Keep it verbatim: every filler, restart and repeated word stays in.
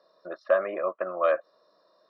The semi-open list.